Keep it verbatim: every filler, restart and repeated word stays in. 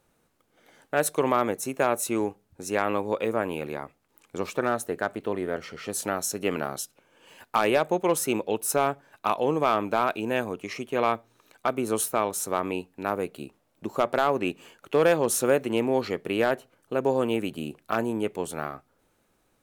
Najskôr máme citáciu z Jánovho evanielia, zo štrnástej kapitoly verše šestnásť sedemnásť. A ja poprosím Otca, a on vám dá iného tešiteľa, aby zostal s vami na veky. Ducha pravdy, ktorého svet nemôže prijať, lebo ho nevidí, ani nepozná.